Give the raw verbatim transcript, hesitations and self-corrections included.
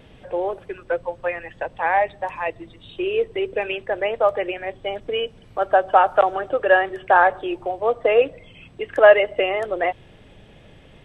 A todos que nos acompanham nesta tarde da Rádio Justiça, e para mim também, Valterina, é sempre uma satisfação muito grande estar aqui com vocês, esclarecendo, né,